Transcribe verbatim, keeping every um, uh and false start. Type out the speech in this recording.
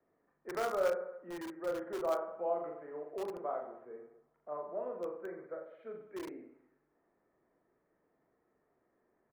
If ever you've read a good biography or autobiography, uh, one of the things that should be